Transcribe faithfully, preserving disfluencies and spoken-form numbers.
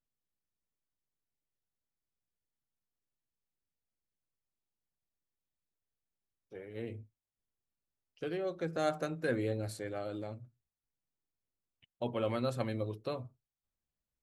Sí. Yo digo que está bastante bien así, la verdad. O por lo menos a mí me gustó.